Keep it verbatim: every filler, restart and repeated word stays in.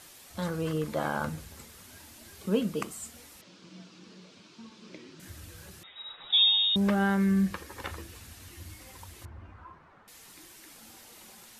and read uh, read this. Um,